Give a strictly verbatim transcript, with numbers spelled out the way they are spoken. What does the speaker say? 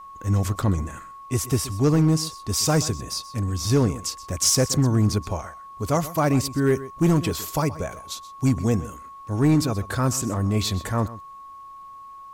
and overcoming them. It's this willingness, decisiveness, and resilience that sets Marines apart. With our fighting spirit, we don't just fight battles, we win them. Marines are the constant our nation counts